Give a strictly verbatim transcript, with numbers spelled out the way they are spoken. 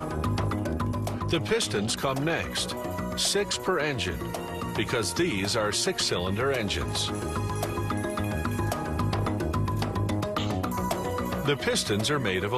The pistons come next, six per engine, because these are six-cylinder engines. The pistons are made of